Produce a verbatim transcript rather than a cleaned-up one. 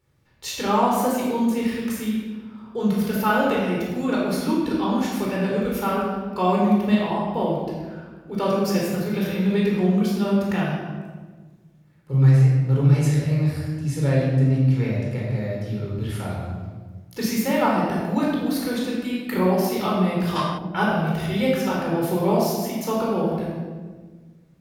Die Strassen waren unsicher und auf den Feldern haben die Bauern aus lauter Angst vor diesen Überfällen gar nichts mehr angebaut. Und daraus hat es natürlich immer wieder Hungersnöte gegeben. Warum haben, sie, warum haben sich eigentlich die Israeliten nicht gewehrt gegen die Überfälle? Der Sisera hat eine gut ausgerüstete, grosse Armee gehabt, eben mit Kriegswagen, die von Ross gezogen wurden.